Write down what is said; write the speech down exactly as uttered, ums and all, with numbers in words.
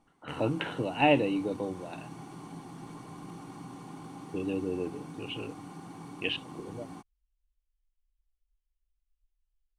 很可爱的一个动漫。对对对对对，就是也是国漫。